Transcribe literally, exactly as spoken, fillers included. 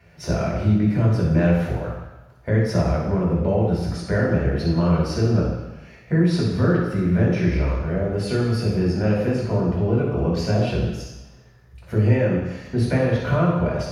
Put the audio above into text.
So he becomes a metaphor. Herzog, one of the boldest experimenters in modern cinema, here subverts the adventure genre in the service of his metaphysical and political obsessions. For him, the Spanish conquest